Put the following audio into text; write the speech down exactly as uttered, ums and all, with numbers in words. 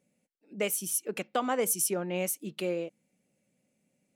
decis- que toma decisiones y que